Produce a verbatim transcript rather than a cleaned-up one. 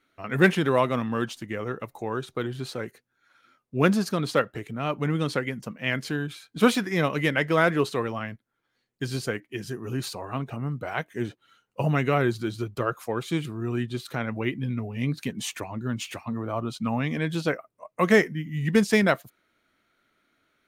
Eventually, they're all going to merge together, of course. But it's just like, when's this going to start picking up? When are we going to start getting some answers? Especially, you know, again, that Galadriel storyline is just like, is it really Sauron coming back? Is oh my God, is, is the dark forces really just kind of waiting in the wings, getting stronger and stronger without us knowing? And it's just like, okay, you've been saying that for